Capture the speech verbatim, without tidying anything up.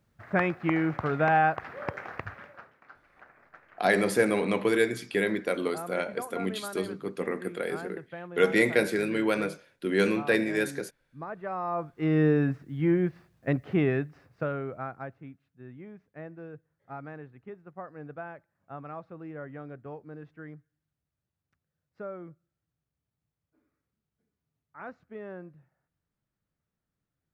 Thank you for that. Ay, no sé, no, no podría ni siquiera imitarlo. Está, está muy chistoso el cotorreo que trae ese, güey. Pero tienen canciones muy buenas. Tuvieron un Tiny Desk. My job is youth and kids. So I, I teach the youth and the, I manage the kids department in the back. Um, and I also lead our young adult ministry. So I spend